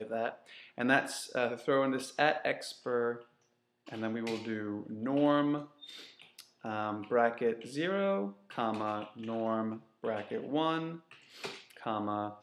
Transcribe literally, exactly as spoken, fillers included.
of that. And that's uh, throw in this at xper, and then we will do norm um, bracket zero, comma, norm bracket one, comma,